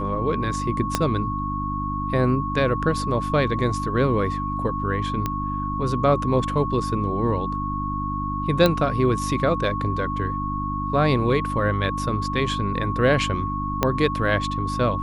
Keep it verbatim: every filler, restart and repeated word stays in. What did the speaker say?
a witness he could summon, and that a personal fight against the railway corporation was about the most hopeless in the world. He then thought he would seek out that conductor, lie in wait for him at some station and thrash him, or get thrashed himself.